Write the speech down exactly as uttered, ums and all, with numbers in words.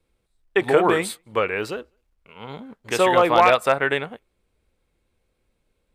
It Lords. could be, but is it? Mm, guess so, you're gonna like, find why, out Saturday night.